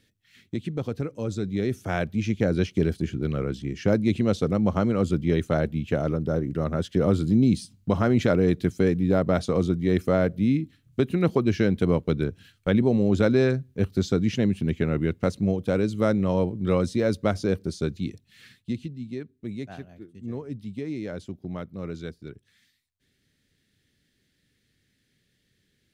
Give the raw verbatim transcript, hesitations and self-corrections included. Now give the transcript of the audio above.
یکی به خاطر آزادی‌های فردیشی که ازش گرفته شده ناراضیه. شاید یکی مثلا با همین آزادی‌های فردی که الان در ایران هست که آزادی نیست، با همین شرایط فعلی در بحث آزادی‌های فردی بتونه خودش رو انطباق بده، ولی با معضل اقتصادیش نمیتونه کنار بیاد، پس معترض و ناراضی از بحث اقتصادیه. یکی دیگه به یک نوع دیگه ای از حکومت نارضایتی داره.